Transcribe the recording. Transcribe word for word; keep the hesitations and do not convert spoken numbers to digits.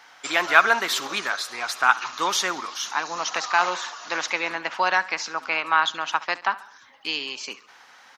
Miriam, ya hablan de subidas de hasta dos euros. Algunos pescados de los que vienen de fuera, que es lo que más nos afecta, y sí,